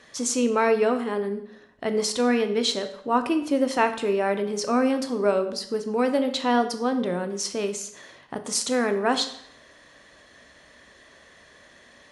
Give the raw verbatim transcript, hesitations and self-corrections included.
to see Mar Yohanan, a Nestorian bishop, walking through the factory yard in his oriental robes with more than a child's wonder on his face at the stir and rush